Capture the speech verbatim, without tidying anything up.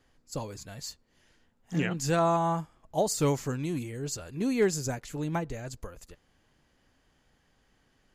It's always nice. And yeah. uh, also for New Year's, uh, New Year's is actually my dad's birthday.